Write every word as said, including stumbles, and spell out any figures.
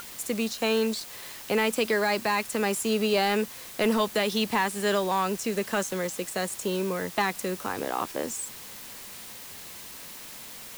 to be changed, and I take it right back to my C V M and hope that he passes it along to the customer success team or back to the climate office.